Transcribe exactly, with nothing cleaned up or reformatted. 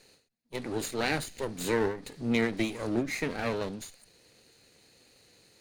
It was last observed near the Aleutian Islands